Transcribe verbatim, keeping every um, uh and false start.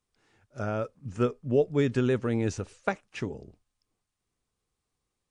uh, that what we're delivering is a factual